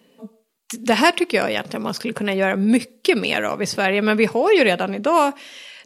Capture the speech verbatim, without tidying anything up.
Det här tycker jag egentligen man skulle kunna göra mycket mer av i Sverige. Men vi har ju redan idag